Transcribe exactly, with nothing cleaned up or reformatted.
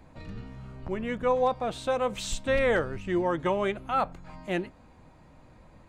When you go up a set of stairs, you are going up and